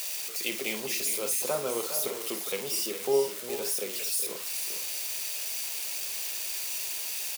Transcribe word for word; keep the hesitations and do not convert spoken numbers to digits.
и преимущества страновых структур комиссии по миростроительству.